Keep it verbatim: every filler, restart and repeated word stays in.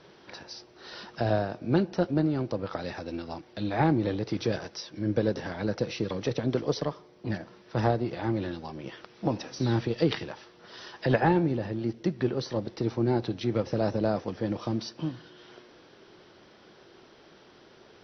من من ينطبق عليه هذا النظام؟ العاملة التي جاءت من بلدها على تأشيرة وجاءت عند الأسرة، نعم، فهذه عاملة نظامية. ممتاز، ما في أي خلاف. العاملة اللي تدق الأسرة بالتليفونات وتجيبها بثلاثة آلاف والفين وخمس